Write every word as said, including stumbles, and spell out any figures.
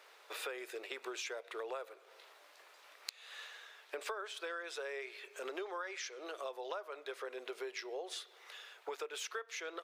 of faith in Hebrews chapter eleven. And first, there is a, an enumeration of eleven different individuals with a description